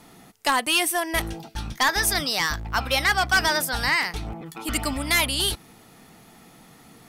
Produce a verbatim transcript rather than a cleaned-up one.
கதைய சொன்ன. கதை சொன்னியா? அப்படி என்ன பாப்பா கதை சொன்ன? இதுக்கு முன்னாடி